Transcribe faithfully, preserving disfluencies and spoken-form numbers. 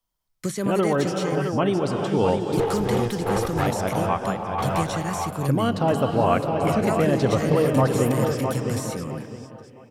Possiamo vederci. In other words, money was a tool. Il contenuto di questo manoscritto ti piacerà sicuramente. To monetize the blog, we took advantage of affiliate marketing and